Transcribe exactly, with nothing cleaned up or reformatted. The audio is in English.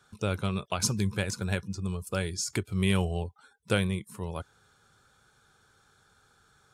they're gonna like something bad's gonna happen to them if they skip a meal or don't eat for like